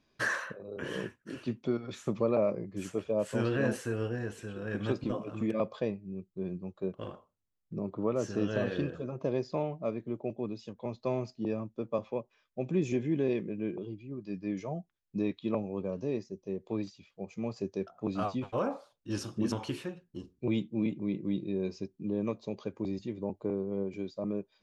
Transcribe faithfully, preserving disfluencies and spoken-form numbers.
Euh, tu peux, voilà, que je peux faire C'est vrai, attention. c'est vrai, c'est C'est vrai. quelque chose qui va Maintenant, me tuer après. Donc, euh, donc, euh, oh, donc voilà, c'est c'est c'est un film très vrai. intéressant avec le concours de circonstances qui est un peu parfois. En plus, j'ai vu les, le review des, des gens des, qui l'ont regardé et c'était positif. Franchement, c'était Ah positif. ouais? Ils ont, ils ont Oui, kiffé? Ils- oui, oui, oui, oui. euh, c'est- les notes sont très positives, donc euh, je, ça me,